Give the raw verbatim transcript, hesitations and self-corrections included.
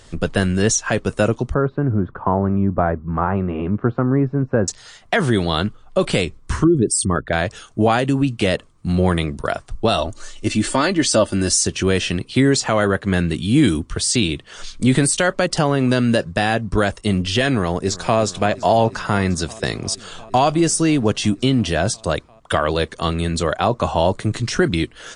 But then this hypothetical person who's calling you by my name for some reason says, everyone, okay, prove it, smart guy. Why do we get morning breath? Well, if you find yourself in this situation, here's how I recommend that you proceed. You can start by telling them that bad breath in general is caused by all kinds of things. Obviously, what you ingest, like garlic, onions, or alcohol, can contribute.